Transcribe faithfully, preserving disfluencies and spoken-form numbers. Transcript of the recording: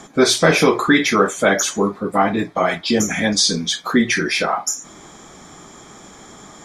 The special creature effects were provided by Jim Henson's Creature Shop.